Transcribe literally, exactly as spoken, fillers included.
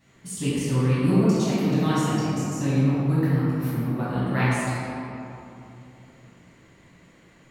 Sleep story. You'll want to check your device settings so you're not woken up from a well-earned rest.